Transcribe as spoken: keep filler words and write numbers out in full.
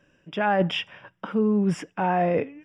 judge whose uh,